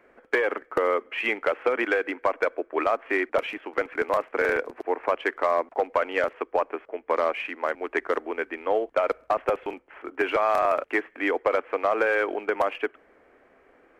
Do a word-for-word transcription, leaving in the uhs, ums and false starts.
Sper că și încasările din partea populației, dar și subvențiile noastre vor face ca compania să poată cumpăra și mai multe cărbune din nou, dar astea sunt deja chestii operaționale unde mă aștept